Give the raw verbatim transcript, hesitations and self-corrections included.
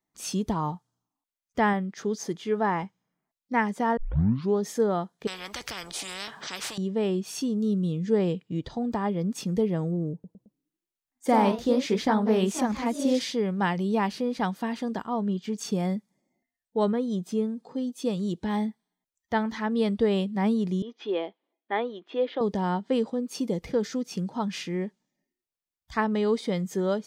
祈祷，但除此之外，纳扎若瑟给人的感觉还是一位细腻敏锐与通达人情的人物。在天使尚未向他揭示玛利亚身上发生的奥秘之前，我们已经窥见一斑。当他面对难以理解、难以接受的未婚妻的特殊情况时，他没有选择